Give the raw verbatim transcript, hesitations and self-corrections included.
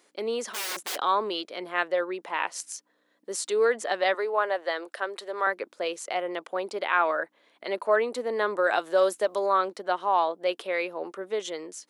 In these halls they all meet and have their repasts. The stewards of every one of them come to the marketplace at an appointed hour, and according to the number of those that belong to the hall they carry home provisions.